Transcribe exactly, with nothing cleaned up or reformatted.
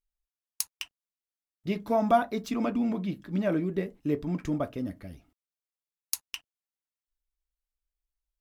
Gikomba e chiro maduong' mogik minyalo yude lep mtumba Kenya kae.